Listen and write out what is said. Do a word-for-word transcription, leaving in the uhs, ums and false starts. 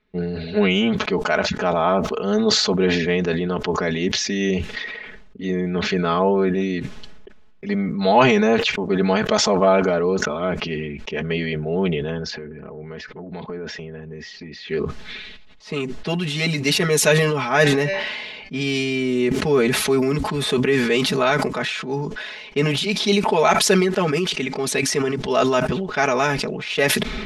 um ruim, porque o cara fica lá anos sobrevivendo ali no apocalipse e, e no final ele, ele morre, né? Tipo, ele morre pra salvar a garota lá, que, que é meio imune, né? Não sei, alguma, alguma coisa assim, né? Nesse estilo. Sim, todo dia ele deixa mensagem no rádio, né? E, pô, ele foi o único sobrevivente lá com o cachorro. E no dia que ele colapsa mentalmente, que ele consegue ser manipulado lá pelo cara lá, que é o chefe